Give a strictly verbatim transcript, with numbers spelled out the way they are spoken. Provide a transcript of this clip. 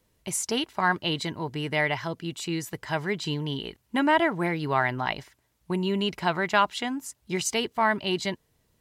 A State Farm agent will be there to help you choose the coverage you need, no matter where you are in life. When you need coverage options, your State Farm agent...